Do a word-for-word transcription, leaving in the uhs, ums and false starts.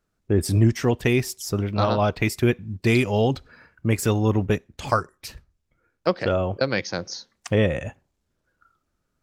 It's neutral taste, so there's not uh-huh. a lot of taste to it. Day old makes it a little bit tart. Okay, so, that makes sense. Yeah.